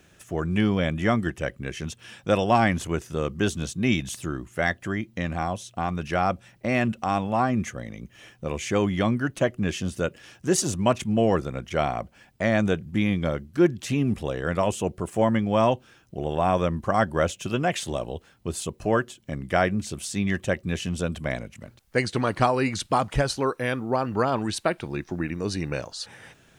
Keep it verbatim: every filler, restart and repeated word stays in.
for new and younger technicians that aligns with the business needs through factory, in-house, on-the-job, and online training that'll show younger technicians that this is much more than a job and that being a good team player and also performing well will allow them progress to the next level with support and guidance of senior technicians and management. Thanks to my colleagues Bob Kessler and Ron Brown, respectively, for reading those emails.